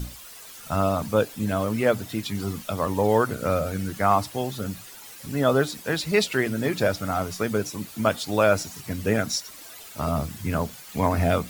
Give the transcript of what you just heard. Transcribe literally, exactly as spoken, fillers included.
Uh, but, you know, you have the teachings of, of our Lord uh, in the Gospels. And, you know, there's there's history in the New Testament, obviously, but it's much less. It's condensed. Uh, you know, we only have